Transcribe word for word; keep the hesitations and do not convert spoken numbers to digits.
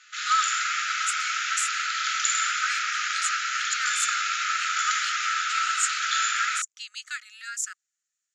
स्कीमी काडिल्ल्यो आसा.